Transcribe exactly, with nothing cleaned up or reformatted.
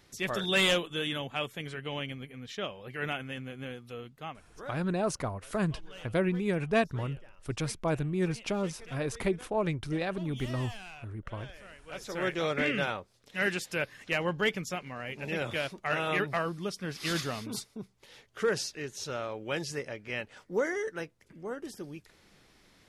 You have part. to lay out the you know how things are going in the in the show, like or not in the in the, the, the comic. I am an Asgard friend. I'm very near to that one, for just by the merest chance, I escaped falling to the avenue below. I replied. Sorry, That's what Sorry. we're doing right now. Or just uh, yeah, we're breaking something, all right. I yeah. think uh, our um, ear, our listeners' eardrums. Chris, it's uh, Wednesday again. Where like where does the week